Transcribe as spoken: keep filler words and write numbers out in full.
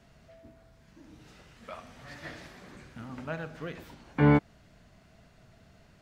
Now let it breathe.